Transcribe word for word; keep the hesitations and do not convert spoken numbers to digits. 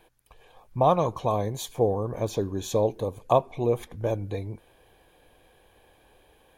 Monoclines form as a result of uplift bending.